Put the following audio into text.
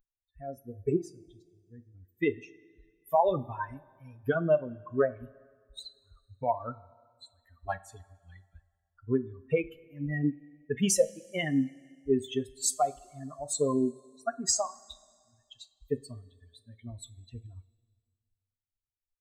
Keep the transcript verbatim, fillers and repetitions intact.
has the base of just a regular fish, followed by a gun-level gray bar, it's like a lightsaber blade, but completely opaque, and then the piece at the end is just spiked and also slightly soft. It just fits onto there, so that can also be taken off.